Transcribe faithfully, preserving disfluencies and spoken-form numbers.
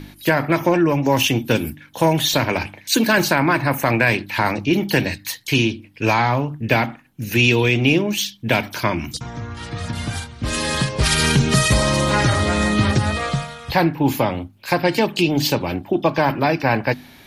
จากนครหลวงวอชิงตันของสหรัฐซึ่งท่านสามารถรับฟังได้ทางอินเทอร์เน็ตที่ ลาว ดอท วี โอ เอ นิวส์ ดอท คอม ท่านผู้ฟังข้าพเจ้ากิ่งสวรรค์ผู้ประกาศรายการ